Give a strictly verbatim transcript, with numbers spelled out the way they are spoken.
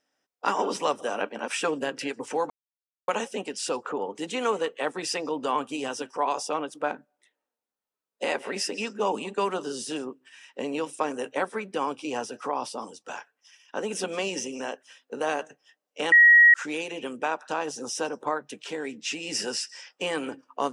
I always love that. I mean, I've shown that to you before, but I think it's so cool. Did you know that every single donkey has a cross on its back? Every single, you go, you go to the zoo and you'll find that every donkey has a cross on his back. I think it's amazing that, that animal created and baptized and set apart to carry Jesus in on